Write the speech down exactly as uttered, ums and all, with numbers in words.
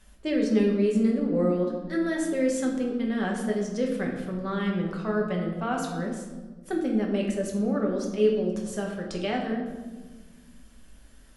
There is no reason in the world, unless there is something in us that is different from lime and carbon and phosphorus, something that makes us mortals able to suffer together.